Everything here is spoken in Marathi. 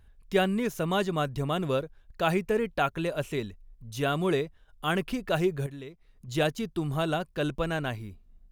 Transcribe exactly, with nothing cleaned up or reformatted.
त्यांनी समाजमाध्यमांवर काहीतरी टाकले असेल ज्यामुळे आणखी काही घडले ज्याची तुम्हाला कल्पना नाही.